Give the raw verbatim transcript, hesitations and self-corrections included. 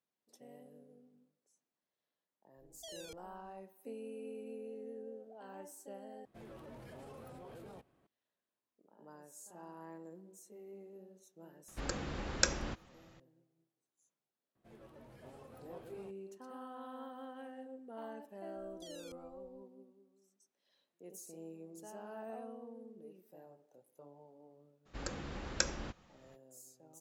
And still I feel I said my silence is my silence. Every time I've held a rose, it seems I only felt the thorn. And so